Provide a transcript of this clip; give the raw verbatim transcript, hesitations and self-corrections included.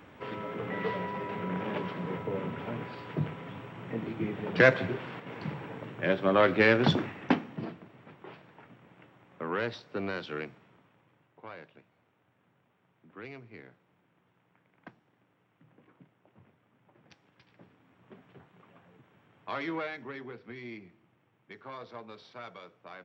Captain. Yes, my Lord Gavus. Arrest the Nazarene. Quietly. Bring him here. Are you angry with me because on the Sabbath I